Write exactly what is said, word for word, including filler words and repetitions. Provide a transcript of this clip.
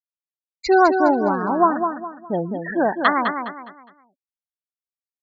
这个娃娃很可爱。